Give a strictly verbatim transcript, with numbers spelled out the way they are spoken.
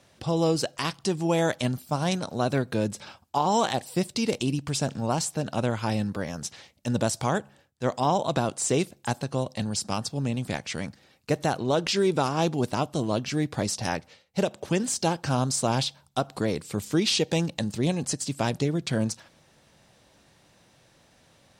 Polos, activewear, and fine leather goods, all at fifty to eighty percent less than other high-end brands. And the best part? They're all about safe, ethical, and responsible manufacturing. Get that luxury vibe without the luxury price tag. Hit up quince.com slash upgrade for free shipping and three sixty-five day returns.